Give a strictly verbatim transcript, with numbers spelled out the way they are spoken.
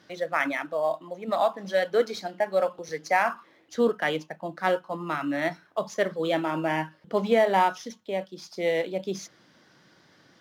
dojrzewania, bo mówimy o tym, że do dziesiątego roku życia córka jest taką kalką mamy, obserwuje mamę, powiela wszystkie jakieś, jakieś